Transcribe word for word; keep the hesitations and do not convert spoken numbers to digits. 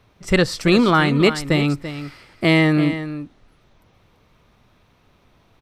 hit a streamline niche thing, and